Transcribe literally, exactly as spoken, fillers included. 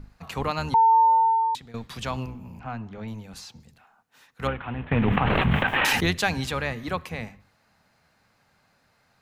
결혼한 매우 부정한 여인이었습니다. 그럴 가능성이 높았습니다. 일 장 이 절에 이렇게